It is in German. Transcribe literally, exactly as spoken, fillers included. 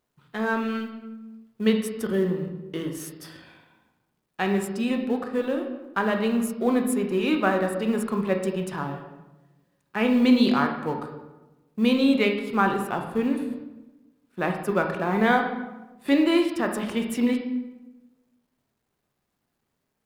ähm, mit drin ist eine Steelbook-Hülle, allerdings ohne C D, weil das Ding ist komplett digital. Ein Mini-Artbook. Mini, denke ich mal, ist A fünf, vielleicht sogar kleiner. Finde ich tatsächlich ziemlich